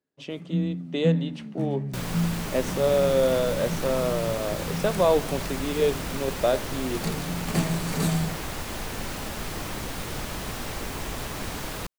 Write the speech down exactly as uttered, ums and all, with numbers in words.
tinha que ter ali, tipo, essa, essa, esse aval. Conseguia notar que